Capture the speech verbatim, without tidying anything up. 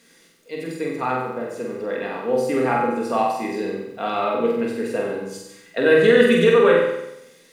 Interesting time for Ben Simmons right now. We'll see what happens this offseason uh, with Mister Simmons. And then here's the giveaway.